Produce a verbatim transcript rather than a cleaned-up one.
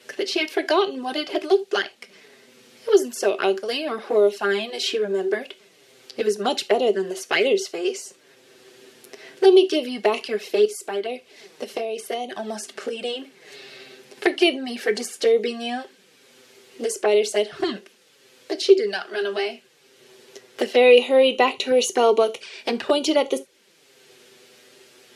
that she had forgotten what it had looked like. It wasn't so ugly or horrifying as she remembered. It was much better than the spider's face. "Let me give you back your face, Spider," the fairy said, almost pleading. "Forgive me for disturbing you." The spider said, "Humph," but she did not run away. The fairy hurried back to her spell book and pointed at the